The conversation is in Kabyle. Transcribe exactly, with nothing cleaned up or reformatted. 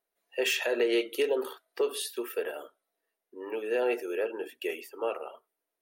Acḥal ayagi la nxeṭṭeb s tuffra, nnuda idurar n Bgayet meṛṛa.